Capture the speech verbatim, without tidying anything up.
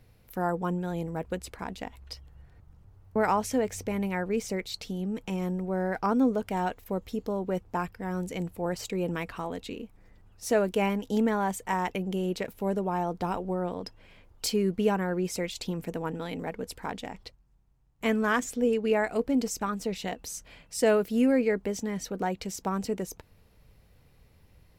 for our One Million Redwoods project. We're also expanding our research team, and we're on the lookout for people with backgrounds in forestry and mycology. So again, email us at engage at for the wild dot world to be on our research team for the One Million Redwoods project. And lastly, we are open to sponsorships. So if you or your business would like to sponsor this